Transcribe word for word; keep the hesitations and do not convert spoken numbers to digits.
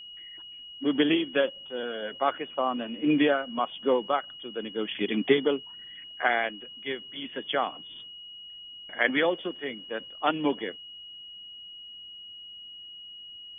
We believe that uh, Pakistan and India must go back to the negotiating table and give peace a chance. And we also think that UNMUGIB